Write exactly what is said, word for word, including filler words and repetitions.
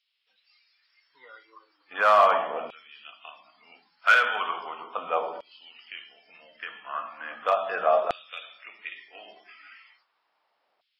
या अय्युहल्लज़ीना आमनू, है वो लोग जो अल्लाह और रसूल के हुक्मों के मानने का इरादा कर चुके हो।